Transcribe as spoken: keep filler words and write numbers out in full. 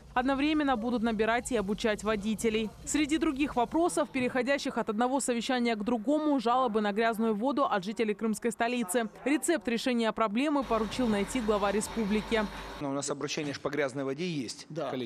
Одновременно будут набирать и обучать водителей. Среди других вопросов, переходящих от одного совещания к другому, жалобы на грязную воду от жителей крымской столицы. Рецепт решения проблемы поручил найти глава республики. У нас обращение по грязной воде есть. Да.